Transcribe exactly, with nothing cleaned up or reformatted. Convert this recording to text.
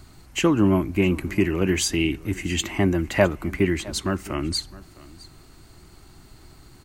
Children won't gain computer literacy if you just hand them tablet computers and smartphones.